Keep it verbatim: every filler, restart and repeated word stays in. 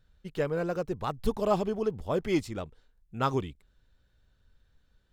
Camera লাগাতে বাধ্য করা হবে বলে ভয় পেয়েছিলাম। নাগরিক